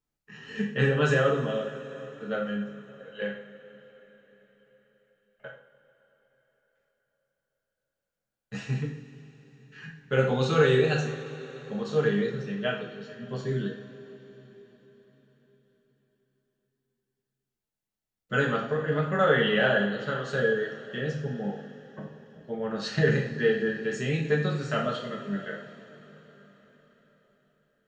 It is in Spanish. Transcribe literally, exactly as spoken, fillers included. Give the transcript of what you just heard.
Es demasiado abrumador, totalmente. Le- Pero ¿cómo sobrevives a cien? ¿Cómo sobrevives a cien gatos? Eso es imposible. Pero hay más, pro- hay más probabilidades. O sea, no sé, de- tienes como, como no sé, de, de, de, de cien intentos te salvas una con el león.